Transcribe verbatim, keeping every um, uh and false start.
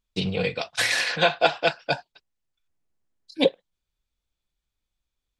いい匂いが。